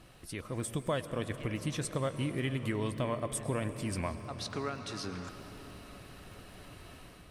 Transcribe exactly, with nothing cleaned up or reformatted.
Выступать против политического и религиозного обскурантизма.